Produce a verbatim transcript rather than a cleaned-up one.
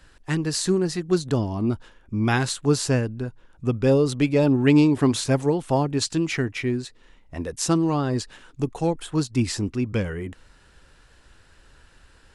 And as soon as it was dawn, Mass was said, the bells began ringing from several far-distant churches, and at sunrise the corpse was decently buried.